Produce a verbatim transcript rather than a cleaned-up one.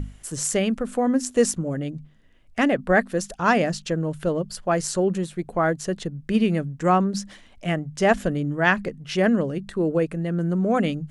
It's the same performance this morning. And at breakfast, I asked General Phillips why soldiers required such a beating of drums and deafening racket generally to awaken them in the morning.